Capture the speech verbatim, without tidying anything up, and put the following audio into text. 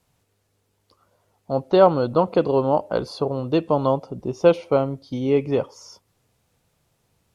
En termes d'encadrement, elles seront dépendantes des sages-femmes qui y exercent.